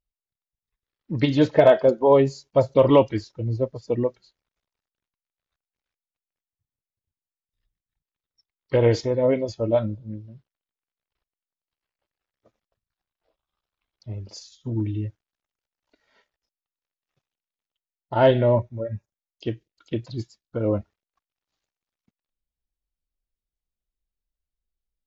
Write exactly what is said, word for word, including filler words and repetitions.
Villos Caracas Boys, Pastor López, ¿conoces a Pastor López? Pero ese era venezolano también, ¿no? El Zulia. Ay, no, bueno, qué, qué triste, pero bueno.